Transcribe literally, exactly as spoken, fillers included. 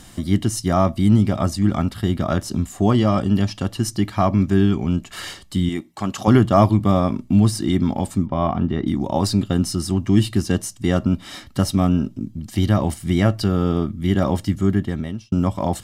jedes Jahr weniger Asylanträge als im Vorjahr in der Statistik haben will, und die Kontrolle darüber muss eben offenbar an der E U-Außengrenze so durchgesetzt werden, dass man weder auf Werte, weder auf die Würde der Menschen noch auf